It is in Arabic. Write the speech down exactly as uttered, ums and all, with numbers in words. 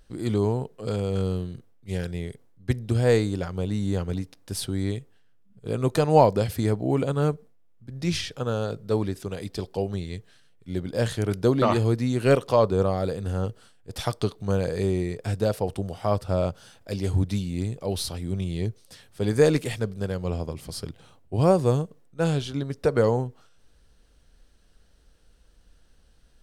له يعني بده هاي العملية عملية التسوية، لأنه كان واضح فيها بقول أنا بديش أنا دولة ثنائية القومية اللي بالآخر الدولة صح. اليهودية غير قادرة على إنها تحقق أهدافها وطموحاتها اليهودية أو الصهيونية، فلذلك إحنا بدنا نعمل هذا الفصل. وهذا نهج اللي متبعه